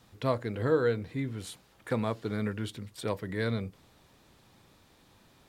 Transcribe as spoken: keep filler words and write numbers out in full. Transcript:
talking to her, and he was come up and introduced himself again, and